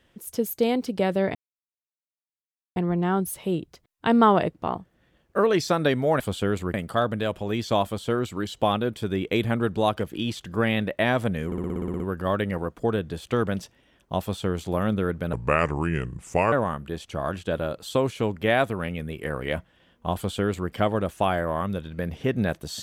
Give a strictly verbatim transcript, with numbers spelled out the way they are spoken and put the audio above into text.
It's to stand together and renounce hate. I'm Mawa Iqbal. Early Sunday morning, officers and Carbondale police officers responded to the eight hundred block of East Grand Avenue regarding a reported disturbance. Officers learned there had been a battery and firearm discharged at a social gathering in the area. Officers recovered a firearm that had been hidden at the scene.